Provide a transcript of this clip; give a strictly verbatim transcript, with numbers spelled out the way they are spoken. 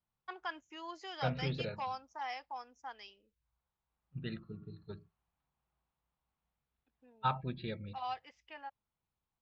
Confuse हो जाता है कंफ्यूज कि रहता है। कौन सा है कौन सा नहीं। बिल्कुल बिल्कुल। आप हम्म। पूछिए अब मेरे से। और इसके अलावा